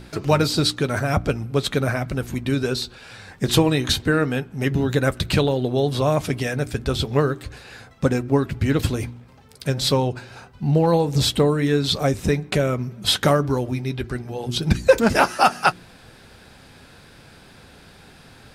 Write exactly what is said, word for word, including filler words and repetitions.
What is this going to happen? What's going to happen if we do this? It's only an experiment. Maybe we're going to have to kill all the wolves off again if it doesn't work, but it worked beautifully. And so, moral of the story is, I think um, Scarborough, we need to bring wolves in.